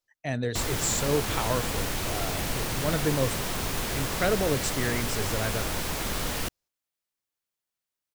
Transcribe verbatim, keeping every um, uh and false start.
and there's it's so powerful. Uh, it's one of the most incredible experiences that I've ever